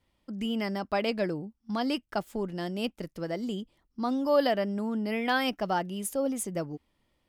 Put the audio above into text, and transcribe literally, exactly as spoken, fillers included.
ಅಲಾವುದ್ದೀನನ ಪಡೆಗಳು ಮಲಿಕ್ ಕಫೂರ್‌ನ ನೇತೃತ್ವದಲ್ಲಿ ಮಂಗೋಲರನ್ನು ನಿರ್ಣಾಯಕವಾಗಿ ಸೋಲಿಸಿದವು.